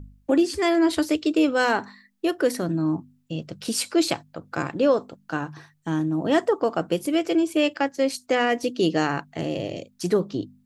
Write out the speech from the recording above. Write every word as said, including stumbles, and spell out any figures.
オリジナルの書籍では、よくその、えーと、寄宿舎とか寮とか、あの親と子が別々に生活した時期が、えー、児童期